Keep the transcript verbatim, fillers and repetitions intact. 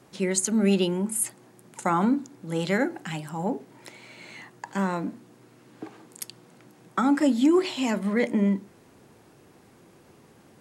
Here's some readings from later, I hope. Um, Anka, you have written